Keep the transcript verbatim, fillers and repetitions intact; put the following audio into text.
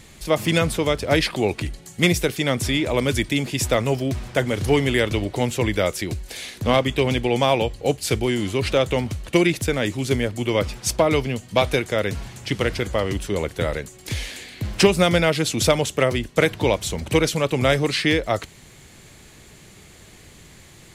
financovať aj škôlky. Minister financií ale medzi tým chystá novú, takmer dvojmiliardovú konsolidáciu. No a aby toho nebolo málo, obce bojujú so štátom, ktorý chce na ich územiach budovať spaľovňu, baterkáreň či prečerpávajúcu elektráreň. Čo znamená, že sú samosprávy pred kolapsom, ktoré sú na tom najhoršie a